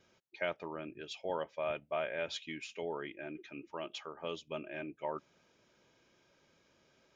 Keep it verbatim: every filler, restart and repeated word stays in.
Catherine is horrified by Askew's story and confronts her husband and Gardner.